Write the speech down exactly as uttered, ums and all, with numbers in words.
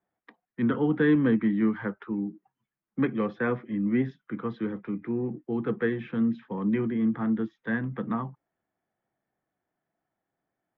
In the old day, maybe you have to make yourself in risk because you have to do observations for newly implanted stent. But now